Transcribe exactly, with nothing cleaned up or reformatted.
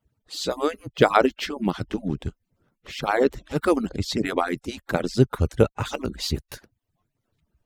سٲنۍ چارٕ چھ محدود! شاید ہیٚکو نہٕ أسۍ ریوایتی قرضہٕ خٲطرٕ اہل ٲستھ ۔